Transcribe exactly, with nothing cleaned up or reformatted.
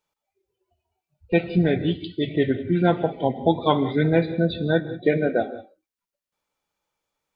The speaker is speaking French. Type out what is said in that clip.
Katimavik était le plus important programme jeunesse national du Canada.